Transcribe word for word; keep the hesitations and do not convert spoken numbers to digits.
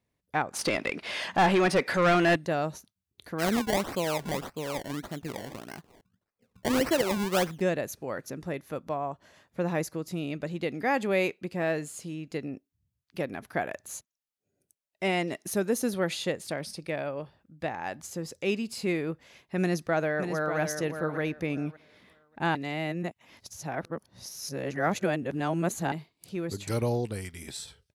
outstanding. Uh, he went to Corona del Corona del Sol High School in Tempe, Arizona. And they said that he was good at sports and played football for the high school team, but he didn't graduate because he didn't get enough credits. And so this is where shit starts to go bad. So eighty-two, him and his brother and his were brother arrested were, for raping. Um, and he was the good old eighties.